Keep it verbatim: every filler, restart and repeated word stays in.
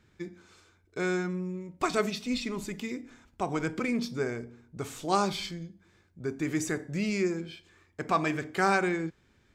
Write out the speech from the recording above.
Um, pá, já viste isto e não sei o quê. Pá, bué da prints da, da Flash, da T V sete Dias, é pá, meio da cara.